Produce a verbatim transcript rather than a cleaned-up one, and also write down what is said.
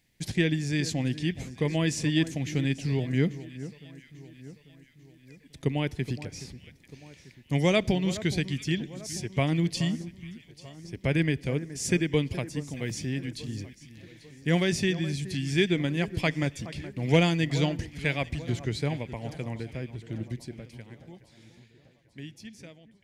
industrialiser son équipe, comment essayer de fonctionner toujours mieux, comment être efficace. Donc voilà pour nous ce que c'est qu'Itil. Ce n'est pas un outil, ce n'est pas des méthodes, c'est des bonnes pratiques qu'on va essayer d'utiliser. Et on va essayer de les utiliser de manière pragmatique. Donc voilà un exemple très rapide de ce que c'est. On ne va pas rentrer dans le détail parce que le but, ce n'est pas de faire un cours. Mais Itil, c'est avant tout...